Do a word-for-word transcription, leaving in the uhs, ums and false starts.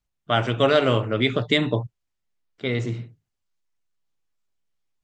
para recordar los, los viejos tiempos. ¿Qué decís?